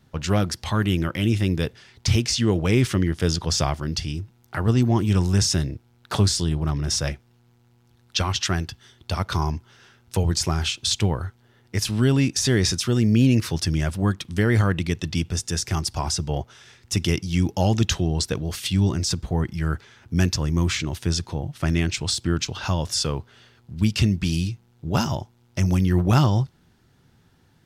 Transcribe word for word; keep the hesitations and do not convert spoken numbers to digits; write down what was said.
drugs, partying, or anything that takes you away from your physical sovereignty, I really want you to listen closely to what I'm going to say. joshtrent.com forward slash store. It's really serious. It's really meaningful to me. I've worked very hard to get the deepest discounts possible to get you all the tools that will fuel and support your mental, emotional, physical, financial, spiritual health so we can be well. And when you're well,